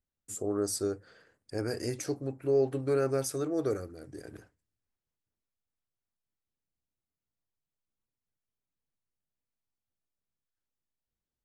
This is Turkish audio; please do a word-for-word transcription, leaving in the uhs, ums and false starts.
sonrası. Ya ben en çok mutlu olduğum dönemler sanırım o dönemlerdi yani.